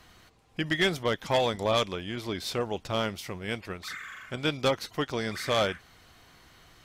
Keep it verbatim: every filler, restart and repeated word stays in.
He begins by calling loudly, usually several times from the entrance, and then ducks quickly inside.